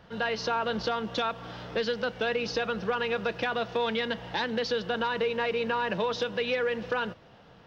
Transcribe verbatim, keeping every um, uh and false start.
Sunday Silence on top. This is the thirty-seventh running of the Californian, and this is the nineteen eighty-nine Horse of the Year in front.